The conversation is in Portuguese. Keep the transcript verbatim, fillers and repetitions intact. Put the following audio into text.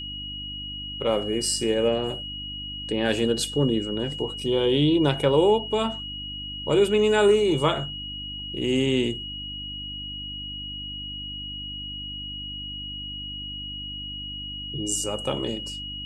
para ver se ela tem a agenda disponível, né? Porque aí naquela, opa, olha os meninos ali, vai. E exatamente.